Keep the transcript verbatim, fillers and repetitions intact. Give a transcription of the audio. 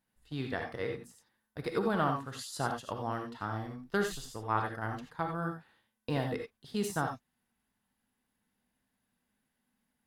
few decades. Like, it went on for such a long time. There's just a lot of ground to cover, and he's not